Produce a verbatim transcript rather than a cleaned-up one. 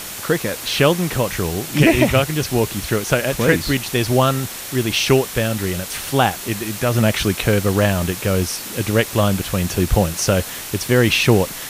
Cricket. Sheldon Cottrell, yeah. if I can just walk you through it. So at Trent Bridge, there's one really short boundary and it's flat. It, it doesn't actually curve around. It goes a direct line between two points. So it's very short.